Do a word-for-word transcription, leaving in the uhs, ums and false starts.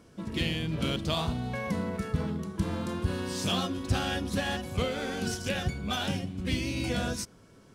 In the dark, sometimes that first step might be a